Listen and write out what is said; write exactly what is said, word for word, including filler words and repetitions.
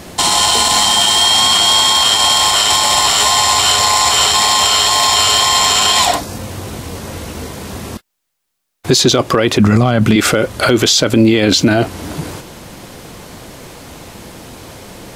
This has operated reliably for over seven years now.